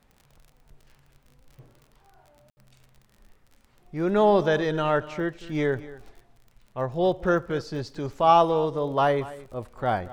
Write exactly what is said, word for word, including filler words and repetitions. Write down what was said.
You know that in our church year, our whole purpose is to follow the life of Christ.